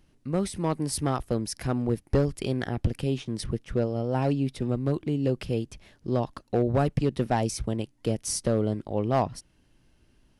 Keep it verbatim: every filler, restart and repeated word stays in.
Most modern smartphones come with built-in applications which will allow you to remotely locate, lock, or wipe your device when it gets stolen or lost.